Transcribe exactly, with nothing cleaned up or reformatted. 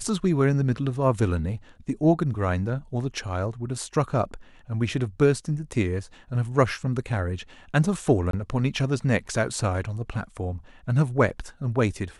Just as we were in the middle of our villainy, the organ grinder or the child would have struck up, and we should have burst into tears, and have rushed from the carriage, and have fallen upon each other's necks outside on the platform, and have wept and waited